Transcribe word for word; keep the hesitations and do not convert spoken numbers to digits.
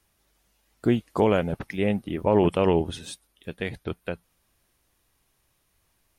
Kõik oleneb kliendi valutaluvusest ja tehtud tä-